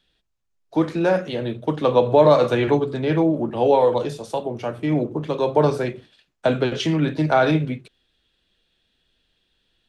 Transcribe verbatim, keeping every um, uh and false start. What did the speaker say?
كتله يعني كتله جباره زي روبرت دينيرو واللي هو رئيس عصابه ومش عارف ايه، وكتله جباره زي الباتشينو، الاتنين قاعدين